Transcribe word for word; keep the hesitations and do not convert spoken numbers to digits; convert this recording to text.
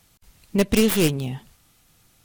Напряжение.